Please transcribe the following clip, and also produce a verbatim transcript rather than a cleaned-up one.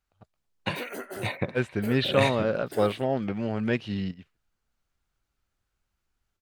Ouais, c'était méchant, ouais, franchement, mais bon, le mec, il,